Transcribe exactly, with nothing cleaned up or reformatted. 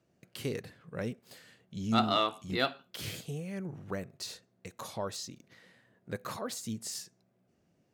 a kid, right? You, Uh-oh. you yep. can rent a car seat. The car seats